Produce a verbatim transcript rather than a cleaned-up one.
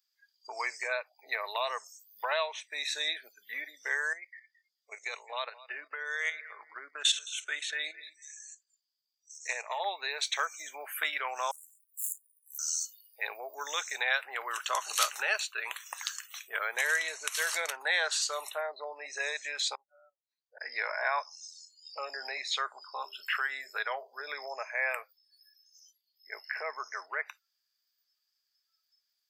But we've got, you know, a lot of browse species with the beautyberry. We've got a lot of dewberry or rubus species. And all this, turkeys will feed on all. And what we're looking at, you know, we were talking about nesting, you know, in areas that they're going to nest, sometimes on these edges, sometimes, you know, out underneath certain clumps of trees. They don't really want to have, you know, cover direct.